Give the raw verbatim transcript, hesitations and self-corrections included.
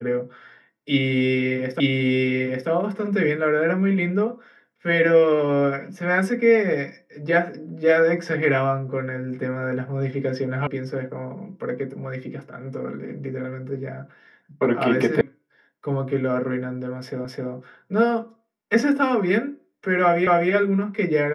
creo. Y, esta- y estaba bastante bien, la verdad era muy lindo, pero se me hace que ya, ya exageraban con el tema de las modificaciones. Ahora pienso, es como, ¿para qué te modificas tanto? Li- Literalmente ya a Porque, ¿qué te... veces como que lo arruinan demasiado, demasiado. No, ese estaba bien, pero había, había algunos que ya